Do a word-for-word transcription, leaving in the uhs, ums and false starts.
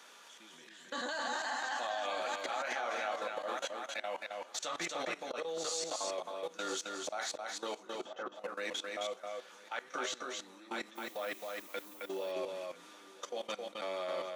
Excuse me. uh, gotta have it out now. Now, some people, people like uh, there's there's wax wax real real raves about. I personally I I like like I love Coleman. Uh,